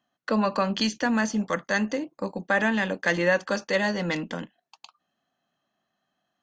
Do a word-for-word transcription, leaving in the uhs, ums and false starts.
Como conquista más importante, ocuparon la localidad costera de Mentón.